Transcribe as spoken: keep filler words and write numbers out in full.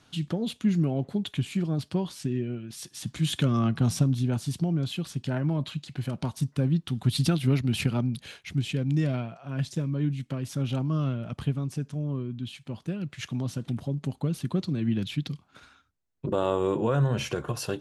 j'y pense, plus je me rends compte que suivre un sport, c'est euh, c'est c'est plus qu'un qu'un simple divertissement, bien sûr. C'est carrément un truc qui peut faire partie de ta vie, de ton quotidien. Tu vois, je me suis, ram- je me suis amené à, à acheter un maillot du Paris Saint-Germain euh, après vingt-sept ans euh, de supporter, et puis je commence à comprendre pourquoi. C'est quoi ton avis là-dessus, toi? Bah euh, ouais, non, je suis d'accord, c'est vrai